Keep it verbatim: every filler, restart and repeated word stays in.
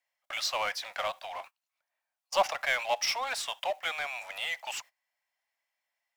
плюсовая температура. Завтракаем лапшой с утопленным в ней куском.